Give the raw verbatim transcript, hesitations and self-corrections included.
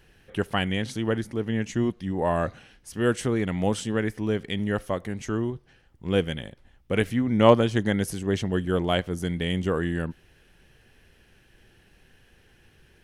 You're financially ready to live in your truth. You are spiritually and emotionally ready to live in your fucking truth. Live in it. But if you know that you're in a situation where your life is in danger or you're